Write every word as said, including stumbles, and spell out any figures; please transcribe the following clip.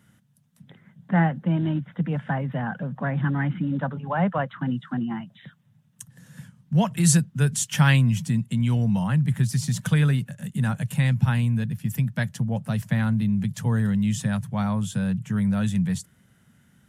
that there needs to be a phase out of greyhound racing in W A by twenty twenty-eight. What is it that's changed in, in your mind? Because this is clearly, you know, a campaign that, if you think back to what they found in Victoria and New South Wales uh, during those investigations,